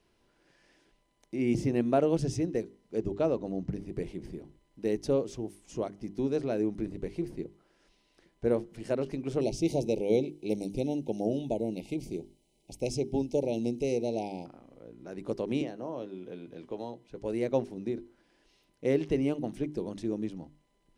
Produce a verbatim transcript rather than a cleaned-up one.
Y sin embargo se siente educado como un príncipe egipcio. De hecho, su, su actitud es la de un príncipe egipcio. Pero fijaros que incluso las hijas de Reuel le mencionan como un varón egipcio. Hasta ese punto realmente era la, la dicotomía, ¿no? El, el, el cómo se podía confundir. Él tenía un conflicto consigo mismo.